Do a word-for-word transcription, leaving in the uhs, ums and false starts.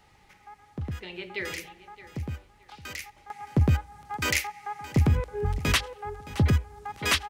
It's gonna get dirty.